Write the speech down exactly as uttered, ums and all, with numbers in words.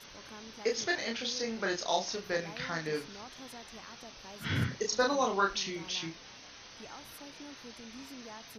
It's been interesting, but it's also been kind of, it's been a lot of work to, to